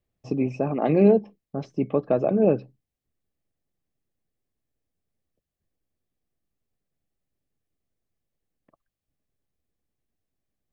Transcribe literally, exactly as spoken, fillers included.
Hast du die Sachen angehört? Hast du die Podcasts angehört?